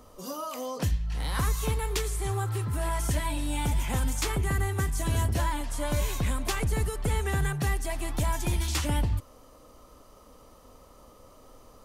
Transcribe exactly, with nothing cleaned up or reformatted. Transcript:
Oh, I can't understand what people are saying. 어느 장단에 맞춰야 될지 한 발자국 되면 한 발자국 켜지는 shot.